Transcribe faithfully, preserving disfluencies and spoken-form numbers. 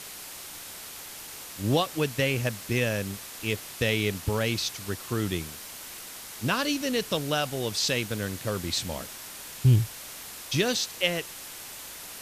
what would they have been if they embraced recruiting? Not even at the level of Saban and Kirby Smart. Hmm. Just at